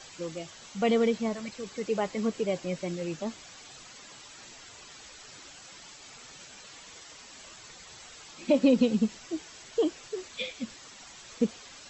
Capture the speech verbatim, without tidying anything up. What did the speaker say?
लोग हैं। बड़े-बड़े शहरों में छोटी-छोटी बातें होती रहती हैं सेन्योरिटा।